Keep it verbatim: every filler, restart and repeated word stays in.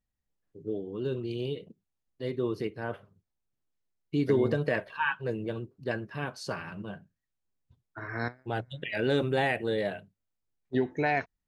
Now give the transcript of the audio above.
โอ้โหเรื่องนี้ได้ดูสิครับพี่เป็นดูตั้งแต่ภาคหนึ่งยังยันภาคสามอ่ะอ่ามาตั้งแต่เริ่มแรกเลยอ่ะยุคแรก